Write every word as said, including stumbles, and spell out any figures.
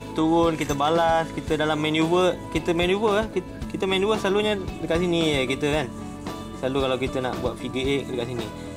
turun, kita balas, kita dalam maneuver, kita maneuver kita, kita maneuver selalunya dekat sini kita kan. Selalu kalau kita nak buat figure eight dekat sini.